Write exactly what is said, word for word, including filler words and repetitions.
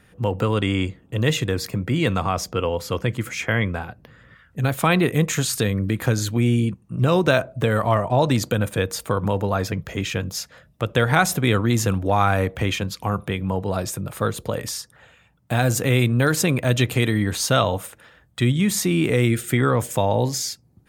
mobility initiatives can be in the hospital. So thank you for sharing that. And I find it interesting because we know that there are all these benefits for mobilizing patients, but there has to be a reason why patients aren't being mobilized in the first place. As a nursing educator yourself, do you see a fear of falls